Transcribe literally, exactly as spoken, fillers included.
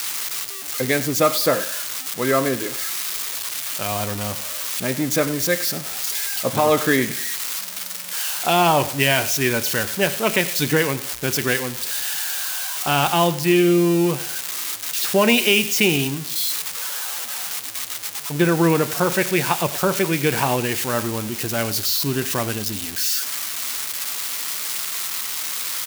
against this upstart. What do you want me to do? Oh, I don't know. nineteen seventy-six? Huh? Apollo Creed. Oh, yeah. See, that's fair. Yeah, okay. It's a great one. That's a great one. Uh, I'll do twenty eighteen. I'm going to ruin a perfectly a perfectly good holiday for everyone because I was excluded from it as a youth.